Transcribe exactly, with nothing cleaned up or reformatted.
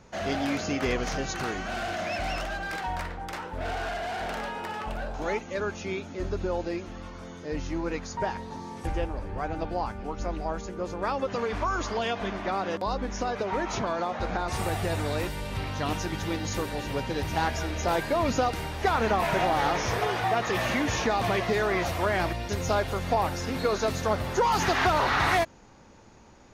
in U C Davis history. Great energy in the building, as you would expect. Dennerly, right on the block, works on Larson, goes around with the reverse layup and got it. Bob inside the Richard off the pass from Dennerly. Johnson between the circles with it, attacks inside, goes up, got it off the glass. That's a huge shot by Darius Graham. Inside for Fox, he goes up strong, draws the foul.